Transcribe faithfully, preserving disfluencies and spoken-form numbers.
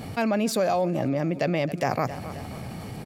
Maailman isoja ongelmia, mitä meidän pitää ratkaista.